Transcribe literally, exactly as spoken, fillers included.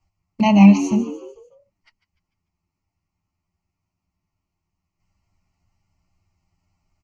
Ne dersin?